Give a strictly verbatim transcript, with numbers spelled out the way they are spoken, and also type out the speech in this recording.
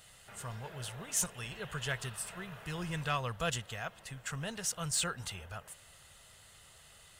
From what was recently a projected three billion dollars budget gap to tremendous uncertainty about